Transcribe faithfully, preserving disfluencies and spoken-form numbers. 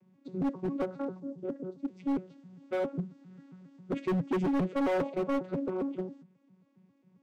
Bestimmt diesen Verlauf der Weiterleitung.